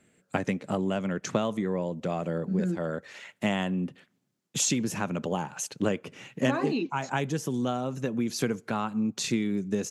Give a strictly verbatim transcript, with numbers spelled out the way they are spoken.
I think, eleven or twelve year old daughter mm-hmm. with her. And she was having a blast. Like, and right. it, I, I just love that we've sort of gotten to this